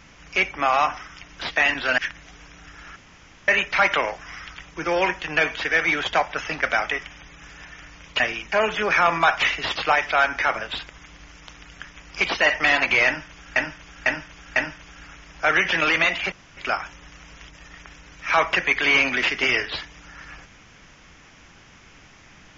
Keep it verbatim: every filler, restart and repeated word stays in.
Itmar stands on a very title, with all it denotes if ever you stop to think about it. It tells you how much his lifetime covers. It's that man again, and, and, and, originally meant Hitler. How typically English it is.